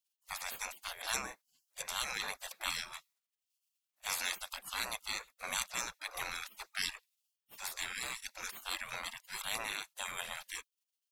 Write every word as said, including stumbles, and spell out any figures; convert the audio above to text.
Посредством поганы и два маленьких перила. Из места подсванники медленно поднимаются пыль, создавая атмосферу умиротворения и улеты.